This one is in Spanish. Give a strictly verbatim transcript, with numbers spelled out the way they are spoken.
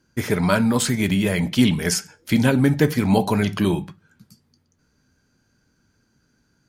que Germán no seguiría en Quilmes, finalmente firmó con el club.